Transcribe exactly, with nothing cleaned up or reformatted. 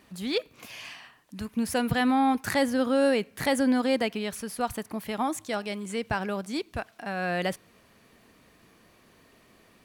Donc nous sommes vraiment très heureux et très honorés d'accueillir ce soir cette conférence qui est organisée par l'Ordip, euh, la